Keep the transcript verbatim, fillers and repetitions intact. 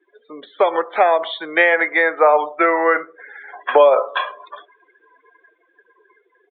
some summertime shenanigans I was doing, but